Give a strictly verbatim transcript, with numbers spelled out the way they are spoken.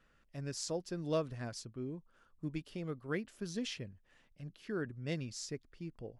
And the Sultan loved Hassebu, who became a great physician and cured many sick people.